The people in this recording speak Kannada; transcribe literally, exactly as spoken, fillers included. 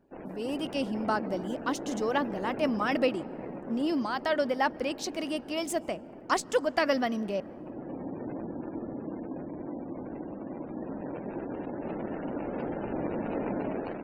ವೇದಿಕೆ ಹಿಂಭಾಗ್ದಲ್ಲಿ ಅಷ್ಟ್ ಜೋರಾಗ್ ಗಲಾಟೆ ಮಾಡ್ಬೇಡಿ. ನೀವ್ ಮಾತಾಡೋದೆಲ್ಲ ಪ್ರೇಕ್ಷಕರಿಗೆ ಕೇಳ್ಸತ್ತೆ. ಅಷ್ಟು ಗೊತ್ತಾಗಲ್ವಾ ನಿಮ್ಗೆ?